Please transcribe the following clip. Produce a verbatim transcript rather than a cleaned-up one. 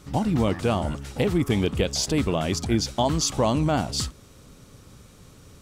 Bodywork down, everything that gets stabilized is unsprung mass.